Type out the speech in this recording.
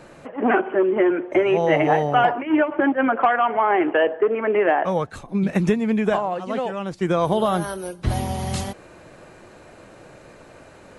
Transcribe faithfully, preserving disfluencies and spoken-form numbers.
I did not send him anything. Oh. I thought maybe you'll send him a card online, but didn't even do that. Oh, a, and didn't even do that. Oh, I you like know, your honesty, though. Hold on.